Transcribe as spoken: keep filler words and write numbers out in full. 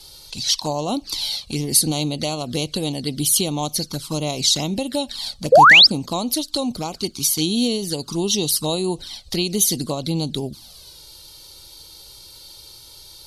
škola, ili su naime dela Beethovena, Debussyja, Mozarta, Forea i Schönberga. Dakle, takvim koncertom kvartet Isaije je zaokružio svoju trideset godina dugu